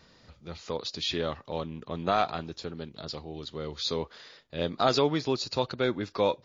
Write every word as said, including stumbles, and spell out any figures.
their thoughts to share on, on that and the tournament as a whole as well. So um, as always, loads to talk about. We've got